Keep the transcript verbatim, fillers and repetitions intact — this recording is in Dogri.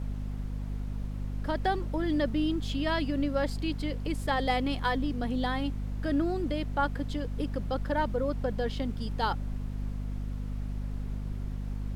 खतम उल नबीन शिया यूनीवर्सिटी च हिस्सा लैने आह्‌ली महिलाएं कनून दे पक्ख च इक बक्खरा बरोध प्रदर्शन कीता।